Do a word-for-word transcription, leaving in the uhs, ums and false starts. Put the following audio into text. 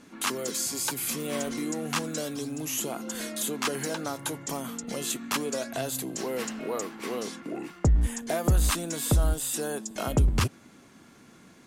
Sissifia be unhuna ni musha. So behe na topa when she put her ass to work, work, work, work. Ever seen the sunset? I do.